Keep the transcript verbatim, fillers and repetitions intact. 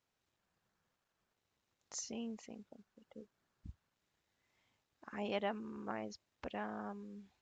Sim, sim, com certeza. Aí era mais pra.